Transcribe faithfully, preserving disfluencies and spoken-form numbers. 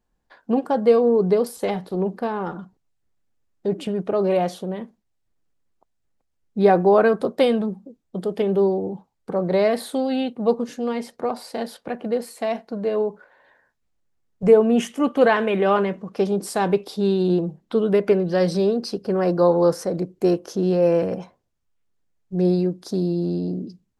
Nunca deu, deu certo, nunca eu tive progresso, né? E agora eu tô tendo, eu tô tendo progresso e vou continuar esse processo para que dê certo, deu de eu me estruturar melhor, né? Porque a gente sabe que tudo depende da gente, que não é igual ao C L T, que é meio que